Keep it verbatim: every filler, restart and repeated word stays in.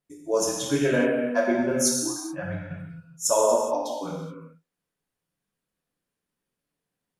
He was educated at Abingdon School in Abingdon, south of Oxford.